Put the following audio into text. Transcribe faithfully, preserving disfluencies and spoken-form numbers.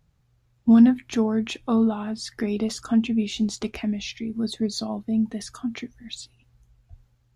One of George Ola's greatest contributions to chemistry was resolving this controversy.